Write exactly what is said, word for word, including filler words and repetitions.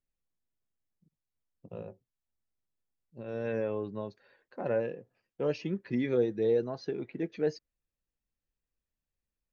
É, é, os novos. Cara, é, eu achei incrível a ideia. Nossa, eu queria que tivesse.